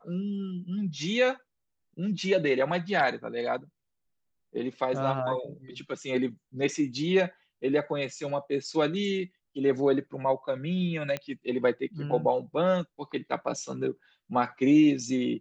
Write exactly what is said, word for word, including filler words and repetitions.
um, um dia, um dia dele, é uma diária, tá ligado? Ele faz ah, lá, uma, tipo assim, ele, nesse dia, ele ia conhecer uma pessoa ali, que levou ele para um mau caminho, né? Que ele vai ter que hum. roubar um banco, porque ele tá passando uma crise